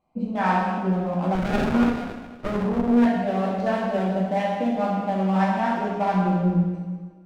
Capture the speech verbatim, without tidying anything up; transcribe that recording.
Originali furono Alabama, Auburn, Georgia, Georgia Tech, North Carolina e Vanderbilt.